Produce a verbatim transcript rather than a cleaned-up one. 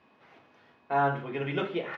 And we're going to be looking at